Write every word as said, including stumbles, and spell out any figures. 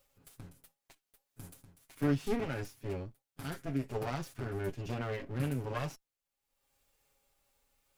For a humanized field, activate the last parameter to generate random velocity